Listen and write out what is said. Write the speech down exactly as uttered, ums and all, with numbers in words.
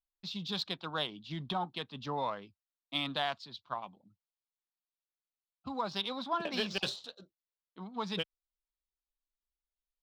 you just get the rage. You don't get the joy, and that's his problem. Who was it? It was one of these. This, was it?